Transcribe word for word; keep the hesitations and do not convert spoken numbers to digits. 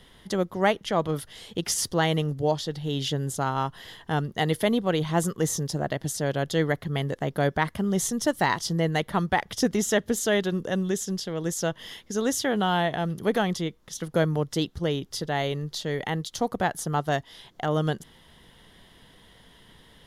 Do a great job of explaining what adhesions are. Um, and if anybody hasn't listened to that episode, I do recommend that they go back and listen to that, and then they come back to this episode and, and listen to Alyssa, because Alyssa and I, um, we're going to sort of go more deeply today into and talk about some other elements.